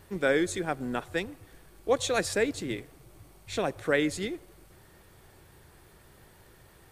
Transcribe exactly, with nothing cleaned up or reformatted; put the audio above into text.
those who have nothing? What shall I say to you? Shall I praise you?